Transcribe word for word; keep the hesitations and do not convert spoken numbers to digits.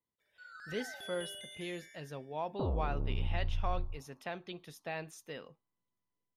This first appears as a wobble while the hedgehog is attempting to stand still.